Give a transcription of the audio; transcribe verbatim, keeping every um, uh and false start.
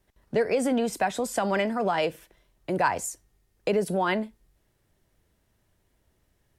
There is a new special someone in her life. And guys, it is one